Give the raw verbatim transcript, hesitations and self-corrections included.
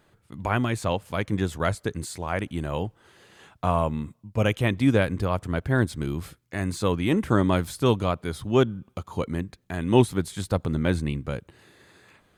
by myself. I can just rest it and slide it, you know. Um, but I can't do that until after my parents move. And so the interim, I've still got this wood equipment, and most of it's just up in the mezzanine. But